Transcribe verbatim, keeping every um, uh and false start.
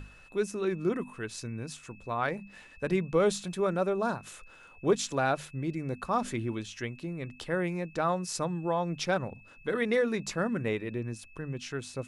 exquisitely ludicrous in this reply that he burst into another laugh, which laugh, meeting the coffee he was drinking and carrying it down some wrong channel, very nearly terminated in his premature suffocation.